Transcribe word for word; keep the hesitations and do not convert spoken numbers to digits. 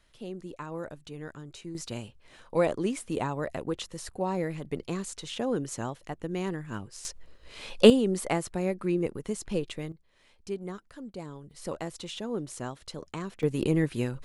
Came the hour of dinner on Tuesday, or at least the hour at which the squire had been asked to show himself at the manor house. Eames, as by agreement with his patron, did not come down so as to show himself till after the interview,